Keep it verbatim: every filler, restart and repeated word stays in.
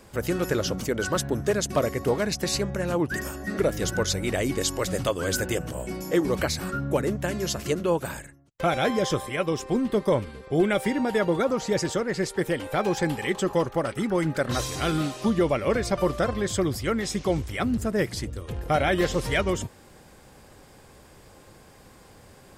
ofreciéndote las opciones más punteras para que tu hogar esté siempre a la última. Gracias por seguir ahí después de todo este tiempo. Eurocasa, cuarenta años haciendo hogar. Aray Asociados punto com, una firma de abogados y asesores especializados en derecho corporativo internacional, cuyo valor es aportarles soluciones y confianza de éxito. Aray Asociados.